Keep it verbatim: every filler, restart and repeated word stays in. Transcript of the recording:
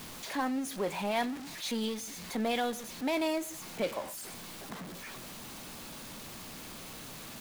Comes with ham, cheese, tomatoes, mayonnaise, pickles.